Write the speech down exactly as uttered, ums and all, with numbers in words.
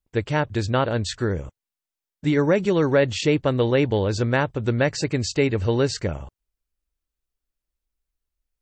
the cap does not unscrew. The irregular red shape on the label is a map of the Mexican state of Jalisco.